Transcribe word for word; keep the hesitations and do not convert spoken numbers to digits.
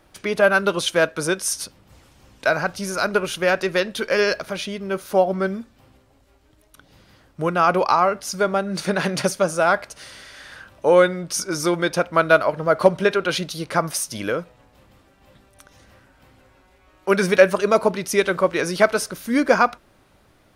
später ein anderes Schwert besitzt, dann hat dieses andere Schwert eventuell verschiedene Formen. Monado Arts, wenn man, wenn einem das was sagt. Und somit hat man dann auch nochmal komplett unterschiedliche Kampfstile. Und es wird einfach immer komplizierter und komplizierter. Also ich habe das Gefühl gehabt,